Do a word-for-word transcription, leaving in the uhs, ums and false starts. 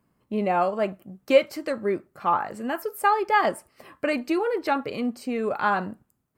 You know, like get to the root cause. And that's what Sally does. But I do want to jump into um,